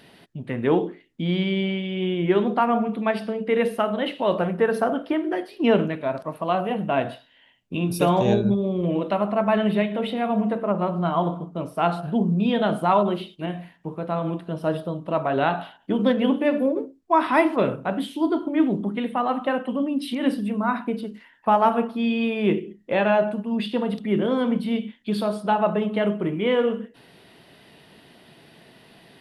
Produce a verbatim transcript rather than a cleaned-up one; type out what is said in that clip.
entendeu? E eu não estava muito mais tão interessado na escola, estava interessado que ia me dar dinheiro, né, cara, para falar a verdade. Com Então, certeza. eu estava trabalhando já, então eu chegava muito atrasado na aula por cansaço, dormia nas aulas, né, porque eu estava muito cansado de tanto trabalhar. E o Danilo pegou um- uma raiva absurda comigo, porque ele falava que era tudo mentira, isso de marketing, falava que era tudo esquema de pirâmide, que só se dava bem que era o primeiro.